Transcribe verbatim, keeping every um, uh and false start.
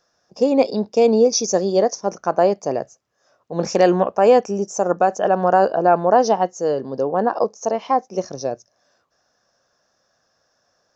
كاينه امكانيه لشي تغييرات في هذه القضايا الثلاث، ومن خلال المعطيات اللي تسربات على مرا... على مراجعه المدونه او التصريحات اللي خرجات.